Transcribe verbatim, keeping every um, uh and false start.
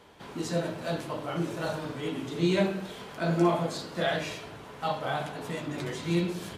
لسنة ألف وأربعمائة وثلاثة وأربعين هجرية الموافق ستة عشر أربعة ألفين واثنين وعشرين